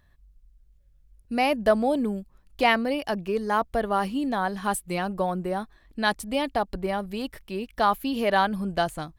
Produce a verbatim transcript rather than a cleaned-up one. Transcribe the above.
ਮੈਂ ਦੱਮੋਂ ਨੂੰ ਕੈਮਰੇ ਅੱਗੇ ਲਾਪਰਵਾਹੀ ਨਾਲ ਹੱਸਦਿਆਂ, ਗਾਉਂਦਿਆਂ, ਨੱਚਦਿਆਂ-ਟੱਪਦਿਆਂ ਵੇਖ ਕੇ ਕਾਫੀ ਹੈਰਾਨ ਹੁੰਦਾ ਸਾਂ.